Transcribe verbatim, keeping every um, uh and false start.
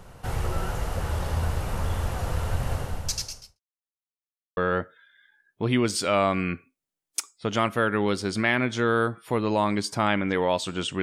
Where, well, he was, um, so John Ferreter was his manager for the longest time, and they were also just really